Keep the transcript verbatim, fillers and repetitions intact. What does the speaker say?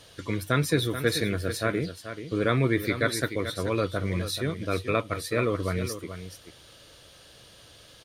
circumstàncies ho fessin necessari, podrà modificar-se qualsevol determinació del Pla Parcial Urbanístic.